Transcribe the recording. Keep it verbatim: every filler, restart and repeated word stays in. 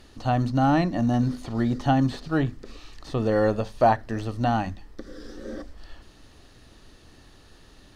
times nine, and then three times three. So there are the factors of nine.